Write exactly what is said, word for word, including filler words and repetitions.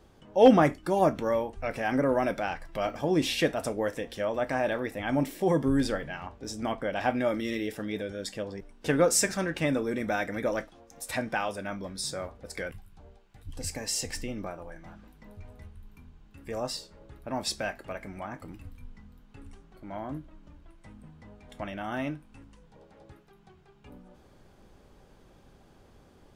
Oh my god, bro. Okay, I'm gonna run it back, but holy shit, that's a worth it kill. That guy had everything. I'm on four brews right now. This is not good. I have no immunity from either of those kills. Okay, we got six hundred K in the looting bag, and we got like ten thousand emblems, so that's good. This guy's sixteen, by the way, man. Feel us? I don't have spec, but I can whack him. Come on. twenty-nine.